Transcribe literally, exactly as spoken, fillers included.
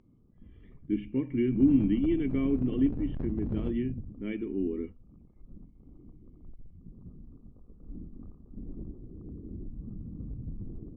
De sportlju woenen de iene gouden Olympyske medalje nei de oare.